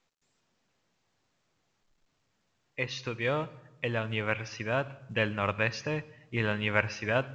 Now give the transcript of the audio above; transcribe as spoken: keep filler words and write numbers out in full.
Estudió en la Universidad del Nordeste y la Universidad